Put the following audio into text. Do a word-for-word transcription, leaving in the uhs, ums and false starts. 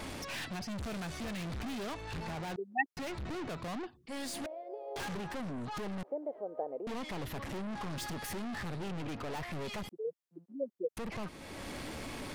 Más información en clio acabado punto com. Bricón, tu almacén de fontanería, calefacción, construcción, jardín y bricolaje de casa.